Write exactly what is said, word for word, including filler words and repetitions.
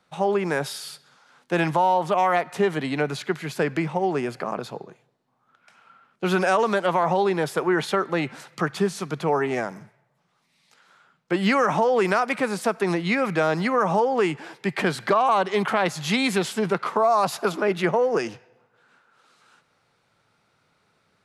holiness that involves our activity. You know, the scriptures say, be holy as God is holy. There's an element of our holiness that we are certainly participatory in. But you are holy not because it's something that you have done. You are holy because God in Christ Jesus through the cross has made you holy.